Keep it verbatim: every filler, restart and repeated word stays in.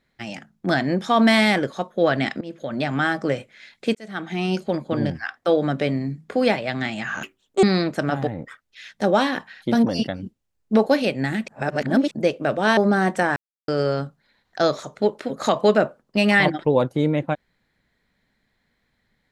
ไงอ่ะเหมือนพ่อแม่หรือครอบครัวเนี่ยมีผลอย่างมากเลยที่จะทำให้คนคอืมนหนึ่งอ่ะโตมาเป็นผู้ใหญ่ยังไงอะค่ะอืมสำหรับใช่โบแต่ว่าคิบางทีดเหมือนกันโบก็เห็นนะแบบเมื่อมีเด็กแบบว่าโตมาจากเออขอพูดพูดขอพูดแบบง่ายๆเนาะ ครอบครัวที่ไม่ค่อย